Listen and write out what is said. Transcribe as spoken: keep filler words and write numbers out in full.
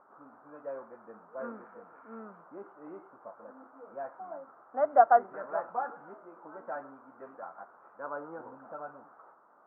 kizo jayo gedden bayo gedden yes yes kufakula yaki mai nedda kazi bantu yes ko beta ni giddem da aka da banyo mutabanu